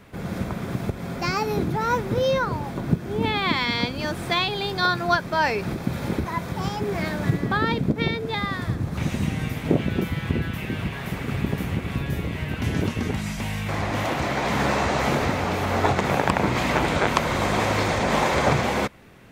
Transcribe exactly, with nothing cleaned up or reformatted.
That is Brazil. Yeah, and you're sailing on what boat? Panda. Bye, Panda.